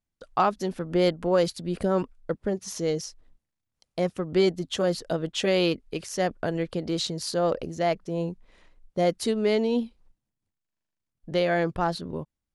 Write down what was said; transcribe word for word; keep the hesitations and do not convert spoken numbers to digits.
often forbid boys to become apprentices and forbid the choice of a trade except under conditions so exacting that too many, they are impossible.